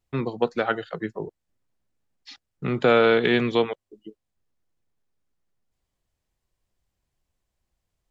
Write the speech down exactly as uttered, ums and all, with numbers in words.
بخبط لي حاجة خفيفة بقى. انت ايه نظامك في الجيم؟